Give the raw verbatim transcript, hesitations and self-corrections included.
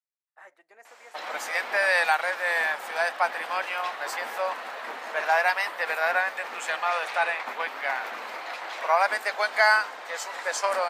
Presidente de la red de Ciudades Patrimonio, me siento verdaderamente, verdaderamente entusiasmado de estar en Cuenca. Probablemente Cuenca, que es un tesoro